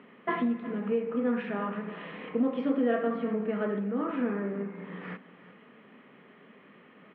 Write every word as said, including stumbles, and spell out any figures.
La fille qui m'avait prise en charge. Et moi qui sortais de la pension Opéra de Limoges, euh,